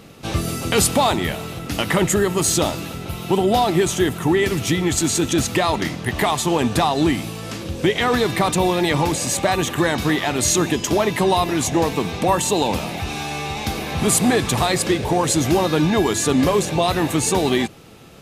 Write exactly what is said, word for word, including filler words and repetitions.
España, a country of the sun, with a long history of creative geniuses such as Gaudi, Picasso, and Dalí. The area of Catalonia hosts the Spanish Grand Prix at a circuit twenty kilometers north of Barcelona. This mid to high-speed course is one of the newest and most modern facilities